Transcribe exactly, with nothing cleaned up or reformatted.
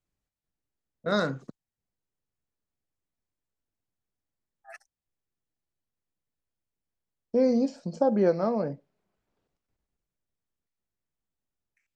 Ah, que isso? Não sabia não, hein?